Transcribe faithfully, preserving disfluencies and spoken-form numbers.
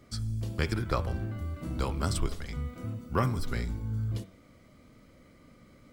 Make it a double. Don't mess with me. Run with me.